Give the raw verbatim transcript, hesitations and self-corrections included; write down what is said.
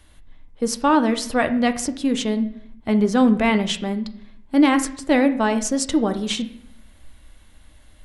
His fathers threatened execution and his own banishment, and asked their advice as to what he should do.